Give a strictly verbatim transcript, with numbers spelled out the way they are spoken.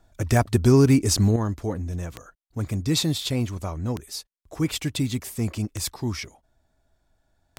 Adaptability is more important than ever. When conditions change without notice, quick strategic thinking is crucial.